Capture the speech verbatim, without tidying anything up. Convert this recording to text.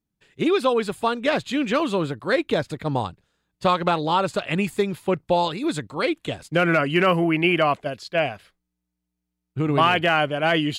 He was always a fun guest. June Jones was always a great guest to come on. Talk about a lot of stuff, anything football. He was a great guest. No, no, no. You know who we need off that staff? Who do we My need? guy that I used